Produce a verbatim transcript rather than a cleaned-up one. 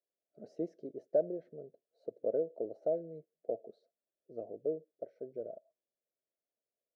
Російський істеблішмент сотворив колосальний покус – загубив першоджерела